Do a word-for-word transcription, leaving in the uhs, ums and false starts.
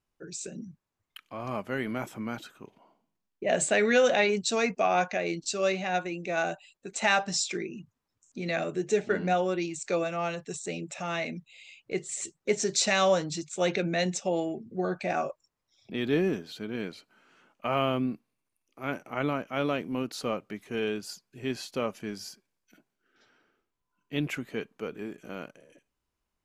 person. Ah, very mathematical. Yes, I really I enjoy Bach. I enjoy having uh, the tapestry, you know, the different Mm. melodies going on at the same time. It's it's a challenge. It's like a mental workout. It is, it is. Um, I I like I like Mozart because his stuff is intricate, but it, uh,